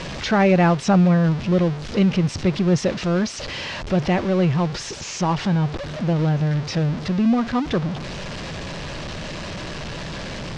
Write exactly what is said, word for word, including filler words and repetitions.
try it out somewhere a little inconspicuous at first, but that really helps soften up the leather to, to be more comfortable.